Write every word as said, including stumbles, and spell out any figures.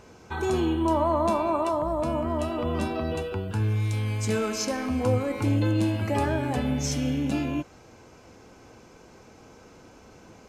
的梦，就像我的感情。